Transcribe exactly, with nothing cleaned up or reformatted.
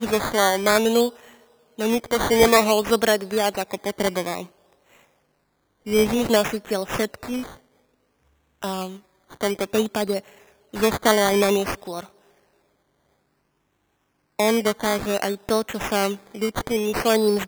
Zoslal mannu, no nikto si nemohol zobrať viac, ako potreboval. Ježiš nasytil všetkých a v tomto prípade zostalo aj na neskôr. On dokáže aj to, čo sa ľudským myslením